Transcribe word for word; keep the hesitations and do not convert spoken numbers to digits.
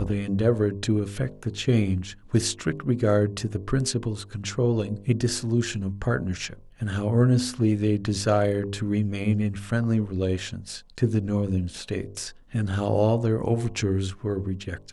They endeavored to effect the change with strict regard to the principles controlling a dissolution of partnership, and how earnestly they desired to remain in friendly relations to the northern states, and how all their overtures were rejected.